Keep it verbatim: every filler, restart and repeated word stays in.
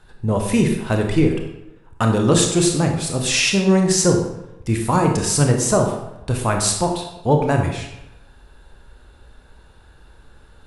Nofif had appeared, and the lustrous lengths of shimmering silk defied the sun itself to find spot or blemish.